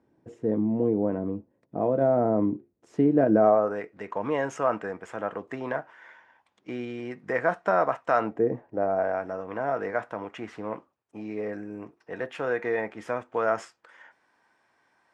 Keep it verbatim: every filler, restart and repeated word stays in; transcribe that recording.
parece muy buena a mí. Ahora, mm, sí, la, la de, de comienzo, antes de empezar la rutina, y desgasta bastante, la, la dominada desgasta muchísimo, y el, el hecho de que quizás puedas